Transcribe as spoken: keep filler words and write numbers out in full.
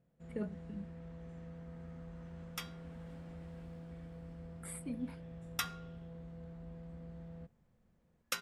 Eu... Sim.